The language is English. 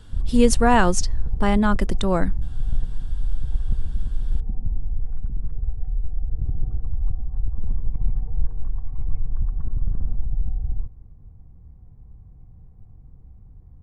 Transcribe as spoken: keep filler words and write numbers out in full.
He is roused by a knock at the door.